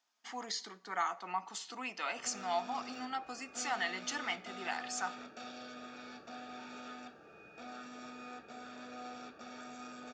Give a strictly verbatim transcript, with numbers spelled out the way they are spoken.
Fu ristrutturato ma costruito ex novo in una posizione leggermente diversa.